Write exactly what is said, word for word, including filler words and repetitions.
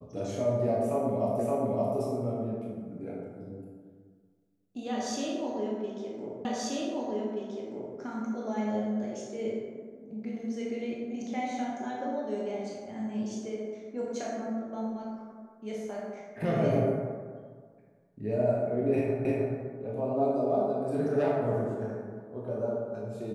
Hatta şu an yapsam mı, atsam mı, hafta sonu ben mi yapayım dedi artık o zaman. Ya şey mi oluyor peki bu? Ya şey mi oluyor peki bu? Kamp olaylarında işte günümüze göre ilkel şartlarda mı oluyor gerçekten? Hani işte yok çakmak kullanmak yasak gibi. Ya öyle yapanlar da var da biz öyle yapmadık yani. O kadar hani şey